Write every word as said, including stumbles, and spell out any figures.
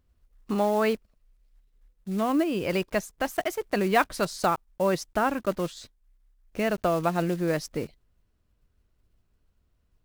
Moi! No niin, eli tässä esittelyjaksossa olisi tarkoitus kertoa vähän lyhyesti